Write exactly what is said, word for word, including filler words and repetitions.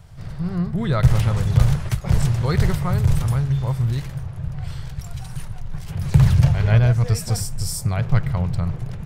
Hm, Buhjagd wahrscheinlich lieber. Es sind Leute gefallen, da mache ich mich mal auf den Weg. Allein einfach das, das, das Sniper countern.